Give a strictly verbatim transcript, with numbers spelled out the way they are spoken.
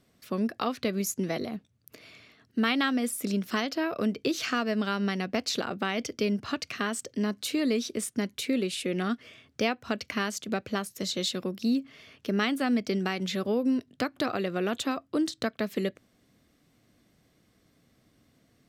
Funk auf der Wüstenwelle. Mein Name ist Celine Falter und ich habe im Rahmen meiner Bachelorarbeit den Podcast Natürlich ist natürlich schöner, der Podcast über plastische Chirurgie, gemeinsam mit den beiden Chirurgen Doktor Oliver Lotter und Doktor Philipp